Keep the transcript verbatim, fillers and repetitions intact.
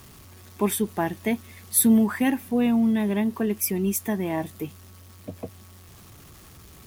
Por su parte, su mujer fue una gran coleccionista de arte.